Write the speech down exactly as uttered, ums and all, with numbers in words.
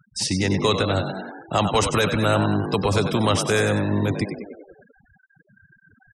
γενικότερα, αν πώς πρέπει να τοποθετούμαστε με τη